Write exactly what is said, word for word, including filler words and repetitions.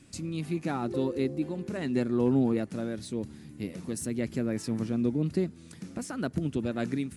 significato e di comprenderlo noi attraverso eh, questa chiacchierata che stiamo facendo con te, passando appunto per la Green